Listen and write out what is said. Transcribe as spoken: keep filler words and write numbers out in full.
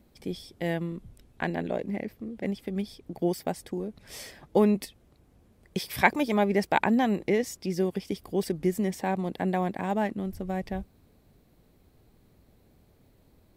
ich ähm, anderen Leuten helfen, wenn ich für mich groß was tue. Und ich frage mich immer, wie das bei anderen ist, die so richtig große Business haben und andauernd arbeiten und so weiter.